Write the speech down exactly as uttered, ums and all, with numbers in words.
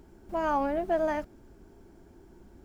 เปล่าไม่ได้เป็นไร